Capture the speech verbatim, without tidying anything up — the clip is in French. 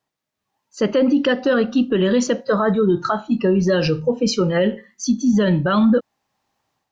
Cet indicateur équipe les récepteurs radio de trafic à usage professionnel Citizen Band.